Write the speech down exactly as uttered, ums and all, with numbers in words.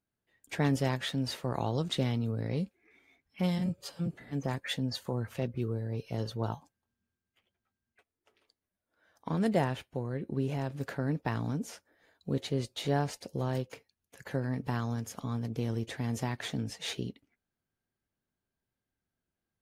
transactions for all of January, and some transactions for February as well. On the dashboard, we have the current balance, which is just like the current balance on the daily transactions sheet.